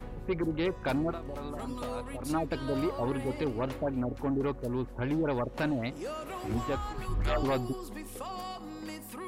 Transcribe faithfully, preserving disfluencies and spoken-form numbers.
ವಲಸಿಗರಿಗೆ ಕನ್ನಡ ಬರಲ್ಲ ಅಂತ ಕರ್ನಾಟಕದಲ್ಲಿ ಅವ್ರ ಜೊತೆ ವರ್ತಾಗಿ ನಡ್ಕೊಂಡಿರೋ ಕೆಲವು ಸ್ಥಳೀಯರ ವರ್ತನೆ ನಿಜಕ್ಕೂ